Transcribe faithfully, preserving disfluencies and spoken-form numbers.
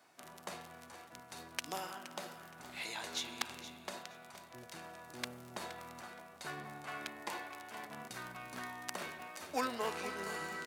말해야지. 울먹이는